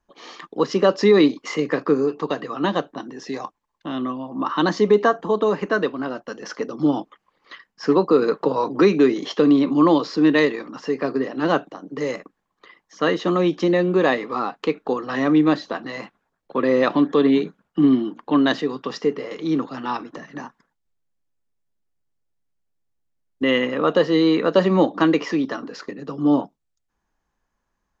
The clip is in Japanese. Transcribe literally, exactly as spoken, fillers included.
推しが強い性格とかではなかったんですよ。あの、まあ、話下手ほど下手でもなかったですけども、すごくこうぐいぐい人に物を勧められるような性格ではなかったんで、最初のいちねんぐらいは結構悩みましたね。これ本当に、うん、こんな仕事してていいのかなみたいな。で、私、私もう還暦過ぎたんですけれども、